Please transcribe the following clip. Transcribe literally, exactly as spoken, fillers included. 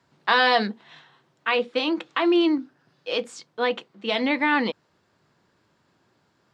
Um, I think, I mean, it's like the underground